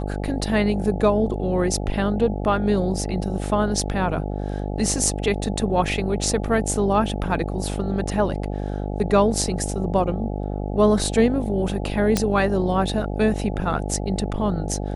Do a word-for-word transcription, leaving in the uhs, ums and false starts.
containing the gold ore is pounded by mills into the finest powder. This is subjected to washing, which separates the lighter particles from the metallic. The gold sinks to the bottom, while a stream of water carries away the lighter, earthy parts into ponds.